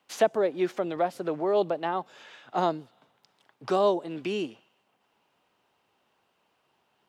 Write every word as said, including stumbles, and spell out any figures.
separate you from the rest of the world, but now um, go and be.